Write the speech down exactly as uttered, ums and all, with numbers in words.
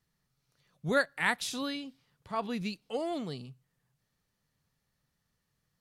We're actually probably the only